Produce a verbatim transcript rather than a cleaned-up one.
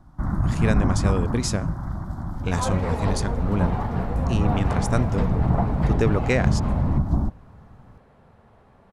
giran demasiado deprisa, las obligaciones se acumulan y mientras tanto tú te bloqueas.